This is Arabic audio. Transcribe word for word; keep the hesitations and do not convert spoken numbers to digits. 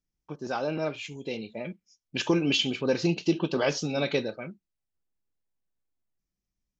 كنت زعلان ان انا مش هشوفه تاني، فاهم؟ مش كل مش مش مدرسين كتير كنت بحس ان انا كده، فاهم؟